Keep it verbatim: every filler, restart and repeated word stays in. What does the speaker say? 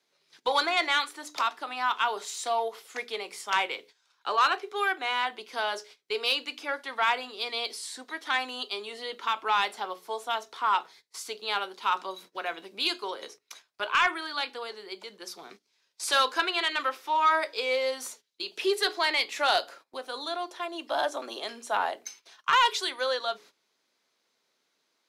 But when they announced this pop coming out, I was so freaking excited. A lot of people were mad because they made the character riding in it super tiny, and usually pop rides have a full-size pop sticking out of the top of whatever the vehicle is. But I really like the way that they did this one. So coming in at number four is the Pizza Planet truck with a little tiny Buzz on the inside. I actually really love